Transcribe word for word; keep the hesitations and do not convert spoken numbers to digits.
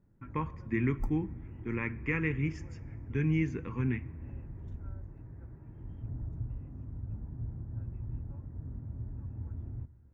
La porte des locaux de la galériste Denise René.